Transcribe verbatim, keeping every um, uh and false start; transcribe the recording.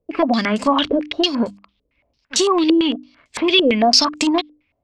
यसको भनाइको अर्थ के हो? के उनी फेरि हेर्न सक्दिनन्?